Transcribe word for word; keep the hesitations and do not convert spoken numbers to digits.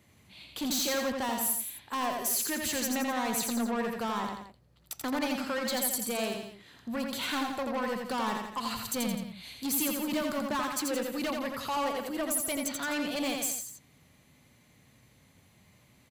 can share with us uh, scriptures memorized from the Word of God. I want to encourage us today, recount the Word of God often. You see, if we don't go back to it, if we don't recall it, if we don't spend time in it,